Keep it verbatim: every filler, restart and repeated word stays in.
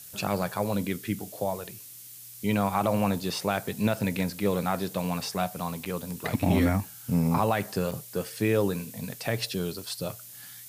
I was like, I want to give people quality. You know, I don't want to just slap it. Nothing against Gildan. I just don't want to slap it on a Gildan. Like, Come on here. now. Mm. I like the, the feel and, and the textures of stuff.